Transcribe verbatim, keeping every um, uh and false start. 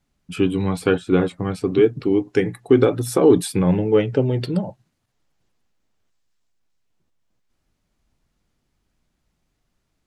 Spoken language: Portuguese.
A partir de uma certa idade começa a doer tudo, tem que cuidar da saúde, senão não aguenta muito, não.